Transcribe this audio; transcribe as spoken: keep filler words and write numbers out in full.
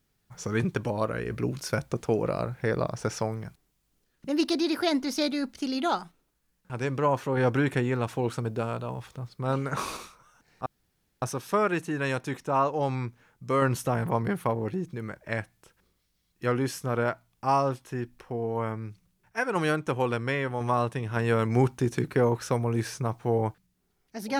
Så det är inte bara i blod, svett och tårar hela säsongen. Men vilka dirigenter ser du upp till idag? Ja, det är en bra fråga. Jag brukar gilla folk som är döda oftast. Men alltså förr i tiden jag tyckte om Bernstein var min favorit nummer ett. Jag lyssnade alltid på, um, även om jag inte håller med om allting han gör, Mutti tycker jag också om att lyssna på. Alltså